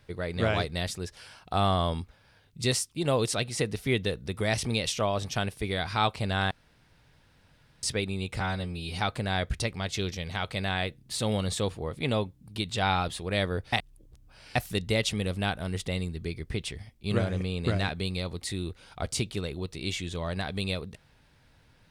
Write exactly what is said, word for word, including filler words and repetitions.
right now, right. white nationalists. Um, just, you know, it's like you said, the fear, the, the grasping at straws and trying to figure out how can I participate in the economy, how can I protect my children, how can I, so on and so forth, you know, get jobs, whatever, at the detriment of not understanding the bigger picture, you know right, what I mean, and right. not being able to articulate what the issues are, not being able to